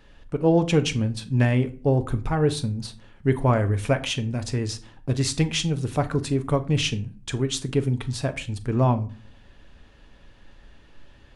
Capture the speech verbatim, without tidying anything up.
But all judgment, nay, all comparisons, require reflection, that is, a distinction of the faculty of cognition to which the given conceptions belong.